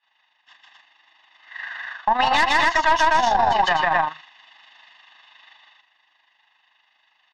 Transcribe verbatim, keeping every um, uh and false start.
У меня все хорошо у тебя.